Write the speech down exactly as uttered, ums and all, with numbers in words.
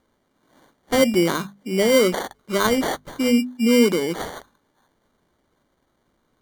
Edla loves rice and noodles.